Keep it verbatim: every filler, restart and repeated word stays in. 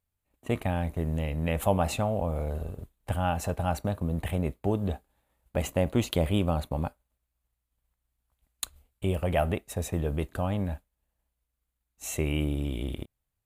Tu sais, quand une, une information euh, trans, se transmet comme une traînée de poudre, ben c'est un peu ce qui arrive en ce moment. Et regardez, ça c'est le Bitcoin. C'est